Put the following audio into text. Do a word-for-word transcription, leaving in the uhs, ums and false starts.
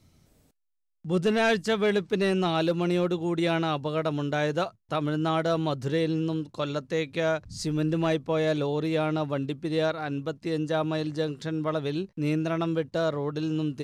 ബുധനാഴ്ച വെളുപ്പിനെ നാല് മണിയോടുകൂടിയാണ് അപകടമുണ്ടായത്. തമിഴ്നാട് മധുരയിൽ നിന്നും കൊല്ലത്തേക്ക് സിമന്റുമായി പോയ ലോറിയാണ് വണ്ടിപ്പെരിയാർ അൻപത്തിയഞ്ചാം മൈൽ ജംഗ്ഷൻ വളവിൽ നിയന്ത്രണം വിട്ട് റോഡിൽ നിന്നും